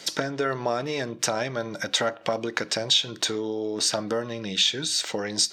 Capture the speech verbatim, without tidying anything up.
spend their money and time and attract public attention to some burning issues, for instance,